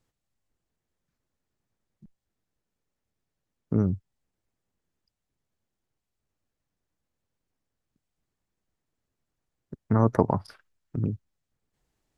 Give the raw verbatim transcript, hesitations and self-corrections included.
مم. اه طبعا. مم.